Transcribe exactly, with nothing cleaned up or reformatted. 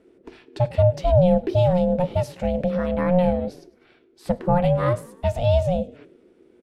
To continue peeling the history behind our news, supporting us is easy.